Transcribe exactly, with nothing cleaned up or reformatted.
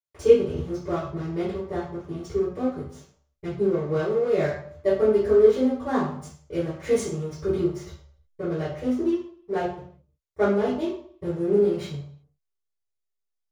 Activity has brought my mental faculties to a focus, and you are well aware that from the collision of clouds, electricity is produced. From electricity, lightning. From lightning, illumination.